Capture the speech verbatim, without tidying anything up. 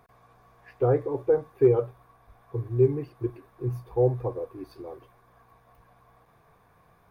Steig auf dein Pferd und nimm mich mit ins Traumparadiesland!